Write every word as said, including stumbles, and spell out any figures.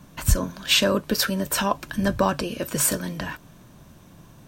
Metal showed between the top and the body of the cylinder.